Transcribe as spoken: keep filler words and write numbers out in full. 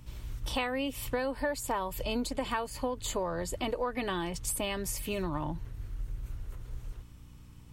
Carrie threw herself into the household chores and organized Sam's funeral.